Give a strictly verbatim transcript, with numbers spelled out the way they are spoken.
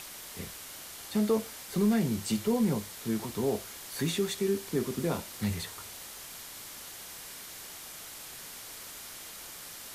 ちゃんとその前に自灯明ということを推奨しているということではないでしょうか。